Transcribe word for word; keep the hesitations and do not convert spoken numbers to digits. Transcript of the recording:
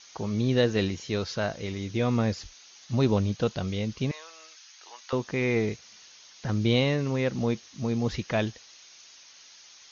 comida es deliciosa, el idioma es muy bonito también, tiene un, un toque también muy, her- muy, muy musical.